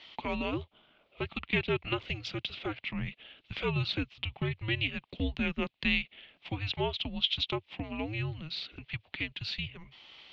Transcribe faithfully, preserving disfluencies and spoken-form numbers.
Carlo? I could get at nothing satisfactory. The fellow said that a great many had called there that day, for his master was just up from a long illness, and people came to see him.